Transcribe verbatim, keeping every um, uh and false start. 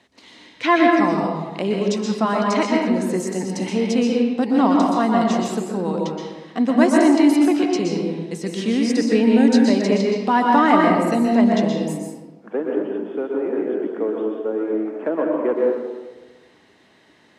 CARICOM, able to provide technical assistance to Haiti, but not financial support. And the West Indies cricket team is accused of being motivated by violence and vengeance. Vengeance, it certainly is, because they cannot get